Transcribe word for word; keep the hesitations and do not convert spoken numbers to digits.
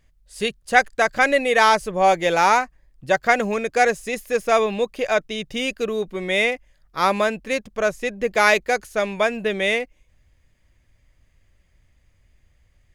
शिक्षक तखन निराश भऽ गेलाह जखन हुनकर शिष्यसभ मुख्य अतिथिक रूपमे आमन्त्रित प्रसिद्ध गायकक सम्बन्धमे